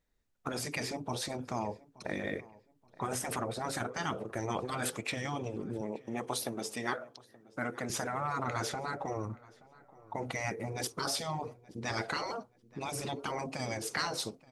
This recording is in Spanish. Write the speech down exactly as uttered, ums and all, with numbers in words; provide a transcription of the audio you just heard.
Parece que cien por ciento eh, con esta información certera, porque no, no la escuché yo ni, ni me he puesto a investigar, pero que el cerebro la relaciona con, con que el espacio de la cama no es directamente de descanso,